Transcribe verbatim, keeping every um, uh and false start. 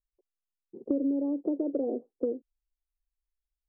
Tornerò a casa presto.